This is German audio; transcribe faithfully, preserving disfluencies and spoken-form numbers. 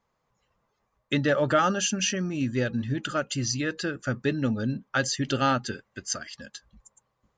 In der organischen Chemie werden hydratisierte Verbindungen als Hydrate bezeichnet.